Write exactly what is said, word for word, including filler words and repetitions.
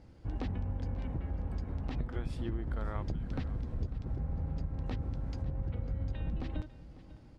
Красивый кораблик.